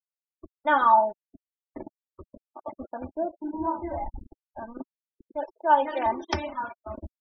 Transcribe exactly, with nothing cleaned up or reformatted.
Now, I'm good. Can you not do it? Um, let's try again. Show you how it's done.